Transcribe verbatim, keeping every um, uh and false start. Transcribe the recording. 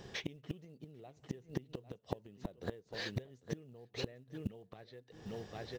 including in last year's State of the Province address. There is still no plan, no budget, no budget.